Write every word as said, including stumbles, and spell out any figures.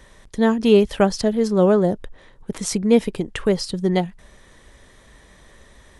Thénardier thrust out his lower lip with a significant twist of the neck.